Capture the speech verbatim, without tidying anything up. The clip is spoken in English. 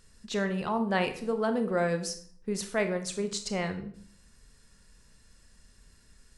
Journey all night through the lemon groves, whose fragrance reached him.